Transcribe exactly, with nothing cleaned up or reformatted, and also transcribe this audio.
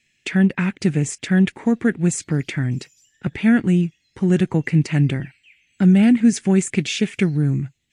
turned activist turned corporate whisperer turned, apparently, political contender. A man whose voice could shift a room,